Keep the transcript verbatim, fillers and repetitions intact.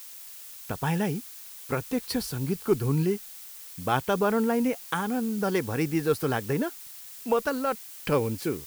तपाईँलाई प्रत्यक्ष सङ्गीतको धुनले वातावरणलाई नै आनन्दले भरिदिए जस्तो लाग्दैन? म त लट्ठ हुन्छु।